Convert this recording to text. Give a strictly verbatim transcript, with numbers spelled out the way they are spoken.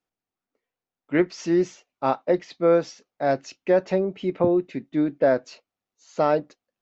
Gypsies are experts at getting people to do that, sighed